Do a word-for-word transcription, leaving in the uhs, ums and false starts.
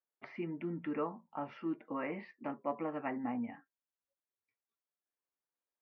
al cim d'un turó al sud-oest del poble de Vallmanya.